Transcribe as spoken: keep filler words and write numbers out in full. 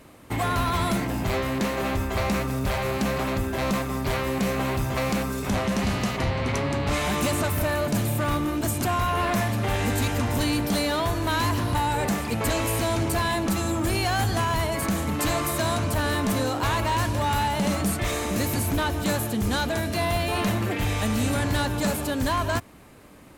Another game, and you are not just another